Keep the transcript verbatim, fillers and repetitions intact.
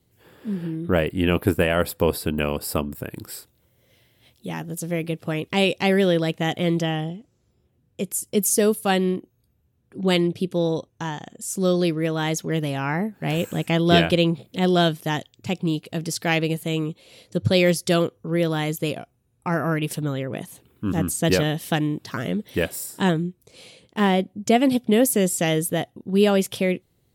mm-hmm. right? You know, because they are supposed to know some things. Yeah, that's a very good point. I, I really like that. And uh, it's it's so fun when people uh, slowly realize where they are, right? Like I love yeah. getting, I love that technique of describing a thing the players don't realize they are already familiar with. Mm-hmm. That's such yep. a fun time. Yes. Um, uh, Devin Hypnosis says that we always cared,